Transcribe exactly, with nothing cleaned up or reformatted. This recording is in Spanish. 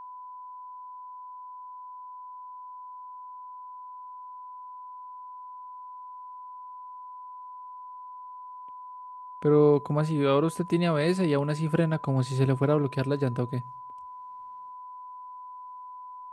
Pero, ¿cómo así? Ahora usted tiene A B S y aún así frena como si se le fuera a bloquear la llanta o qué.